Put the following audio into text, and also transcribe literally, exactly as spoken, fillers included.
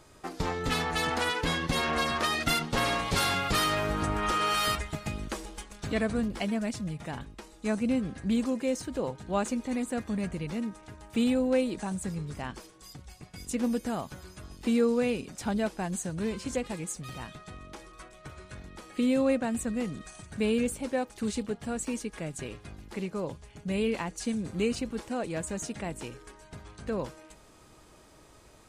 여러분 안녕하십니까? 여기는 미국의 수도 워싱턴에서 보내드리는 브이오에이 방송입니다. 지금부터 브이오에이 저녁 방송을 시작하겠습니다. 브이오에이 방송은 매일 새벽 두 시부터 세 시까지, 그리고 매일 아침 네 시부터 여섯 시까지, 또